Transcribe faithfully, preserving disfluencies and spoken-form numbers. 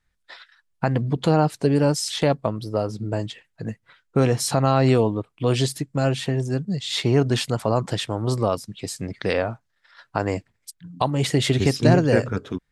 Hani bu tarafta biraz şey yapmamız lazım bence. Hani böyle sanayi olur, lojistik merkezlerini şehir dışına falan taşımamız lazım kesinlikle ya. Hani ama işte şirketler Kesinlikle de katılıyorum.